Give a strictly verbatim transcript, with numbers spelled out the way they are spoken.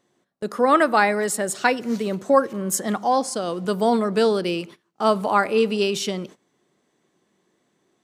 The coronavirus has heightened the importance and also the vulnerability of our aviation